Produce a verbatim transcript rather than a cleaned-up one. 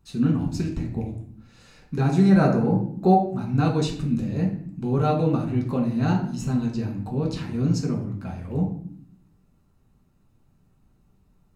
수는 없을 테고 나중에라도 꼭 만나고 싶은데 뭐라고 말을 꺼내야 이상하지 않고 자연스러울까요?